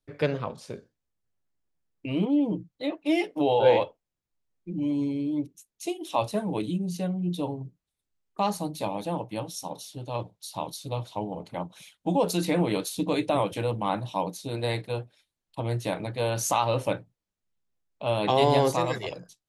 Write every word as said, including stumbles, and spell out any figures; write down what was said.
更好吃。嗯，因为因为对，我嗯，这好像我印象中，八三角好像我比较少吃到少吃到炒粿条。不过之前我有吃过一道，我觉得蛮好吃的那个，他们讲那个沙河粉，呃，鸳鸯哦，在沙河粉，哪里啊？